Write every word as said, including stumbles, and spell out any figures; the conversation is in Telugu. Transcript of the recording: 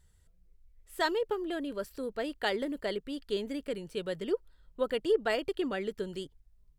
సమీపంలోని వస్తువుపై కళ్లను కలిపి కేంద్రీకరించే బదులు ఒకటి బయటికి మళ్లుతుంది.